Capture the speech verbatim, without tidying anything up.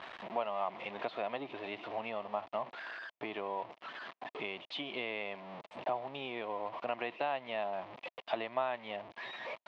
bueno, en el caso de América sería Estados Unidos nomás, ¿no? Pero eh, Chi, eh, Estados Unidos, Gran Bretaña, Alemania,